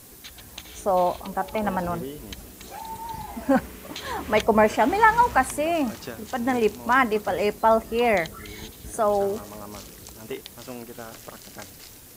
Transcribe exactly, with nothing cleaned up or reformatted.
So, ang karte naman nun. May commercial. May langaw kasi. Lipad ng lipad. Ipal-ipal here. So, nanti langsung kita praktekkan.